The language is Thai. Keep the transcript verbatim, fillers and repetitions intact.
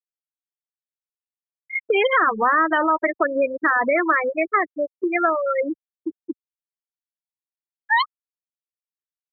พี่ถามว่าแล้วเราเป็นคนเย็นชาได้ไหมไม่ค่ะทุกที่เลย